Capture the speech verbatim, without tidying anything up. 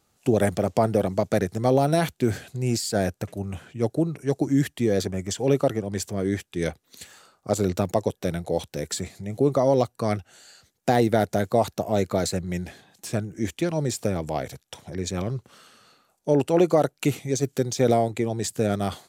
tuoreimpana Pandoran paperit, niin me ollaan nähty niissä, että kun joku, joku yhtiö, esimerkiksi oligarkin omistama yhtiö, asetetaan pakotteiden kohteeksi, niin kuinka ollakaan päivää tai kahta aikaisemmin sen yhtiön omistaja on vaihdettu. Eli siellä on ollut oligarkki ja sitten siellä onkin omistajana